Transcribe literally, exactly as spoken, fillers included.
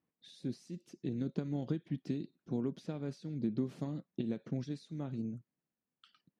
Ce site est notamment réputé pour l'observation des dauphins et la plongée sous-marine.